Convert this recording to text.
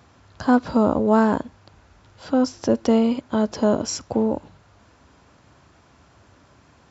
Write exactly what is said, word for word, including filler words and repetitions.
Chapter one First Day at School